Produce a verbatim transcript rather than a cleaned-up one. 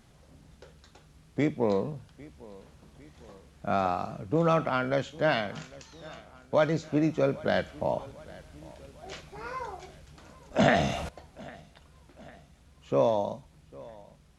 people uh, do not understand what is spiritual platform. So,